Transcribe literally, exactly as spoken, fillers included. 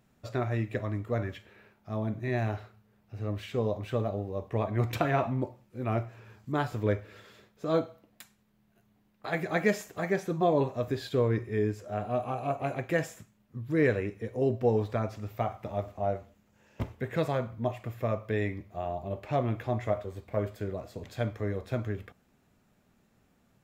That's now how you get on in Greenwich. I went, yeah. I said, I'm sure, I'm sure that will uh, brighten your day up, you know, massively. So, I, I guess, I guess the moral of this story is, uh, I, I, I guess, really, it all boils down to the fact that I've, I've because I much prefer being uh, on a permanent contract as opposed to like sort of temporary or temporary.